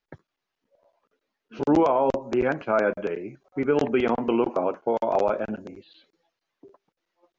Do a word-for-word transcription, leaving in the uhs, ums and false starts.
Throughout the entire day we will be on the lookout for our enemies.